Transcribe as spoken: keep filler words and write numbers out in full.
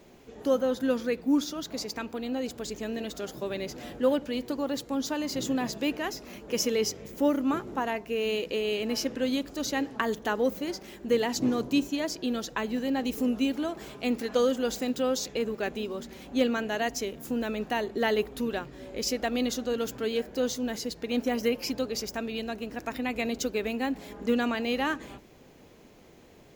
todos los recursos que se están poniendo a disposición de nuestros jóvenes. Luego el proyecto Corresponsales es unas becas que se les forma para que eh, en ese proyecto sean altavoces de las noticias y nos ayuden a difundirlo entre todos los centros educativos. Y el Mandarache, fundamental, la lectura. Ese también es otro de los proyectos, unas experiencias de éxito que se están viviendo aquí en Cartagena que han hecho que vengan de una manera